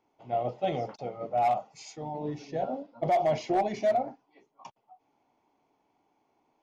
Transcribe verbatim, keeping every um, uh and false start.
know a thing or two about Surly Shadow? About my Surly Shadow?